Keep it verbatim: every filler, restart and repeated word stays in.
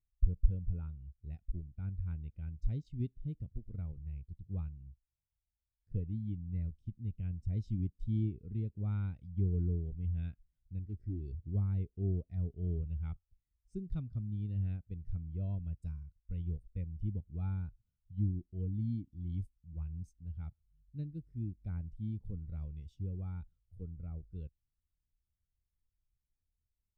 เพื่อเพิ่มพลังและภูมิต้านทานในการใช้ชีวิตให้กับพวกเราในทุกๆวันเคยได้ยินแนวคิดในการใช้ชีวิตที่เรียกว่า โย แอล โอ ไหมฮะนั่นก็คือ วาย โอ แอล โอ นะครับซึ่งคำคำนี้นะฮะเป็นคำย่อมาจากประโยคเต็มที่บอกว่า you only live once นะครับนั่นก็คือการที่คนเราเนี่ยเชื่อว่าคนเราเกิด